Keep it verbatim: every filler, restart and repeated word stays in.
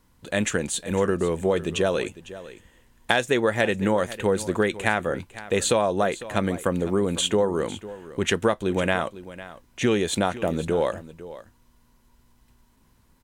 entrance in order to avoid the jelly. As they were headed north towards the great cavern, they saw a light coming from the ruined storeroom, which abruptly went out. Julius knocked on the door.